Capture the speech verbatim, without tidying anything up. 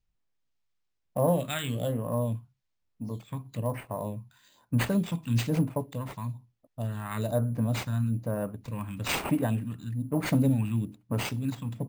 اه ايوه ايوه اه. بتحط رفعة اه. مش لازم تحط مش لازم تحط رفعة. آه على قد مثلا انت بتراهن، بس في يعني الاوبشن ده موجود، بس في ناس بتحط